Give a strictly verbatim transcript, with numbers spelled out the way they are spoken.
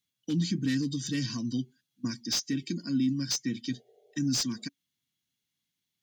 Ongebreidelde vrijhandel maakt de sterken alleen maar sterker en de zwakken.